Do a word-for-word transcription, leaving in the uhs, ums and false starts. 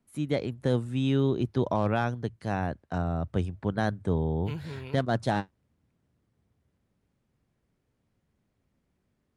si dia interview itu orang dekat uh, perhimpunan tu, mm-hmm. dia macam